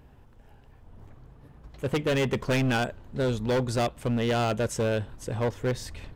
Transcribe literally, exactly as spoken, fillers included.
I think they need to clean that those logs up from the yard. That's a it's a health risk.